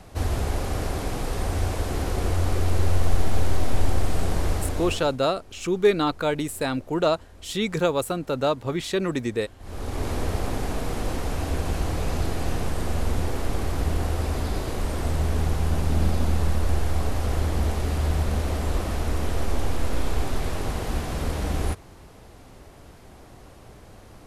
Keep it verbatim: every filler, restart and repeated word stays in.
ಸ್ಕೋಷಾದ ಶೂಬೆ ನಾಕಾಡಿ Sam ಕೂಡ ಶೀಘ್ರ ವಸಂತದ ಭವಿಷ್ಯ ನುಡಿದಿದೆ.